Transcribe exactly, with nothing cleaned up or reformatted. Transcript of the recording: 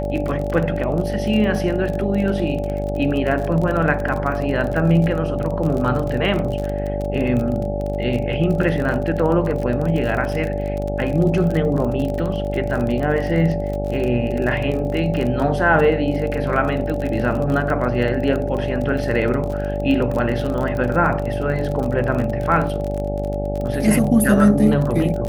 y pues puesto que aún se siguen haciendo estudios y, y mirar pues bueno la capacidad también que nosotros como humanos tenemos. Eh, eh, es impresionante todo lo que podemos llegar a hacer. Hay muchos neuromitos que también a veces eh, la gente que no sabe dice que solamente utilizamos una capacidad del diez por ciento del cerebro, y lo cual eso no es verdad, eso es completamente falso. No sé si has escuchado algún neuromito.